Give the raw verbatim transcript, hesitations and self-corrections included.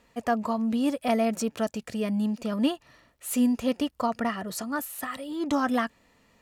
मलाई त गम्भीर एलर्जी प्रतिक्रिया निम्त्याउने सिन्थेटिक कपडाहरूसँग साह्रै डर लाग्छ।